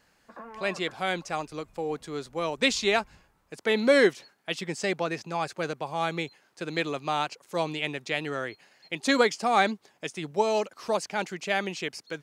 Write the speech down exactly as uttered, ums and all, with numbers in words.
Plenty of home talent to look forward to as well. This year, it's been moved, as you can see by this nice weather behind me, to the middle of March from the end of January. In two weeks' time, it's the World Cross Country Championships, but